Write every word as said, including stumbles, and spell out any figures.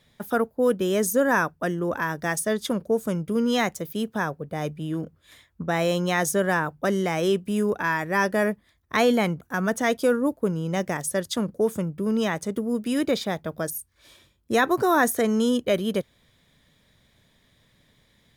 na farko da ya zura ƙwallo a gasar cin kofin duniya ta FIFA guda biyu, bayan ya zura ƙwallaye biyu a ragar Ireland a matakin rukuni na gasar cin kofin duniya ta dubu biyu da sha takwas. Ya buga wasanni ɗari da